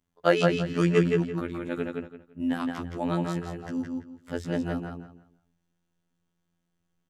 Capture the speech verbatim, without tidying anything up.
ꯑꯩ ꯂꯣꯏꯅꯕꯤꯕꯨ ꯀꯔꯤꯅ ꯅꯥꯛꯀꯤ ꯋꯥꯉꯥꯡ ꯁꯉꯥꯡꯗꯨ ꯐꯖꯅ